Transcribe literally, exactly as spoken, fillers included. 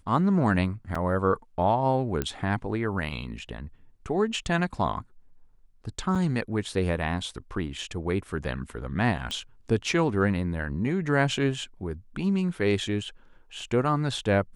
On the morning, however, all was happily arranged, and towards ten o'clock, the time at which they had asked the priest to wait for them for the Mass, the children, in their new dresses, with beaming faces, stood on the step